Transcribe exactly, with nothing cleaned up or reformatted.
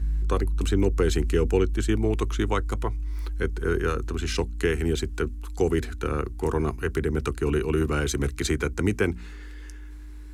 tai niin tämmöisiin nopeisiin geopoliittisiin muutoksiin vaikkapa, et, ja tämmöisiin shokkeihin, ja sitten covid, tämä koronaepidemia toki oli, oli hyvä esimerkki siitä, että miten